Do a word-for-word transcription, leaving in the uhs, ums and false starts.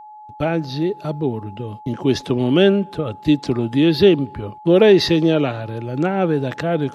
equipaggi a bordo. In questo momento, a titolo di esempio, vorrei segnalare la nave da carico